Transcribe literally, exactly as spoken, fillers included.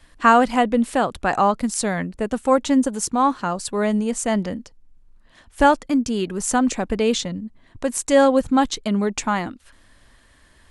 how it had been felt by all concerned that the fortunes of the small house were in the ascendant. Felt indeed with some trepidation, but still with much inward triumph.